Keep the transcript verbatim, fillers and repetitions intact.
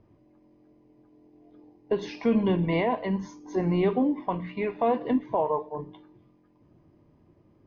Es stünde mehr Inszenierung von Vielfalt im Vordergrund.